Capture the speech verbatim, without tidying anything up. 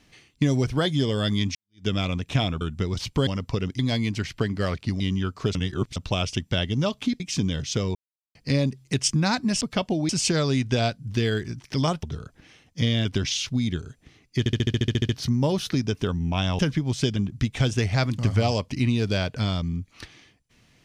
You know, with regular onions, you leave them out on the counter, but with spring, you want to put them in onions or spring garlic, you want in your crisp or a plastic bag, and they'll keep weeks in there. So, and it's not necessarily a couple weeks necessarily that they're a lot older and they're sweeter. It, it, it, it's mostly that they're mild. Sometimes people say that because they haven't uh-huh. developed any of that, um,